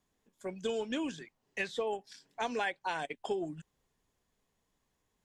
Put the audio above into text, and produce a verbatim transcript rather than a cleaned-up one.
from doing music. And so I'm like, all right, cool.